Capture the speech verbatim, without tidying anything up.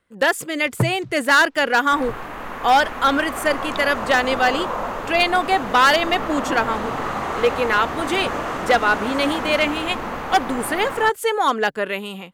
دس minute سے انتظار کر رہا ہوں اور امرتسر کی طرف جانے والی ٹرینوں کے بارے میں پوچھ رہا ہوں، لیکن آپ مجھے جواب ہی نہیں دے رہے ہیں اور دوسرے افراد سے معاملہ کر رہے ہیں۔